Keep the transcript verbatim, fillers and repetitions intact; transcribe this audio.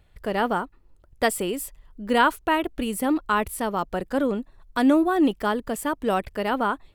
करावा तसेच GraphPad prism आठचा वापर करून अनोवा निकाल कसा प्लॉट करावा